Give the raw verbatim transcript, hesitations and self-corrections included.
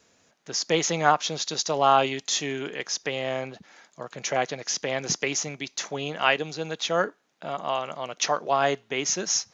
The spacing options just allow you to expand or contract and expand the spacing between items in the chart uh, on, on a chart-wide basis.